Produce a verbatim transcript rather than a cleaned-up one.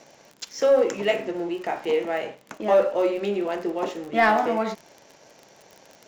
So you like the movie Garfield, right? Yeah. Or or you mean you want to watch the movie? Yeah, Garfield? I want to watch.